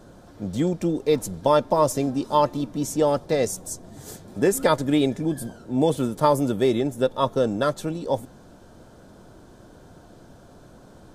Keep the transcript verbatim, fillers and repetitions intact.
due to its bypassing the R T P C R tests. This category includes most of the thousands of variants that occur naturally of